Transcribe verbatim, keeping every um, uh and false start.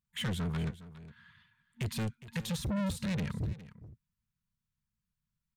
pictures of it. It's a it's a small stadium.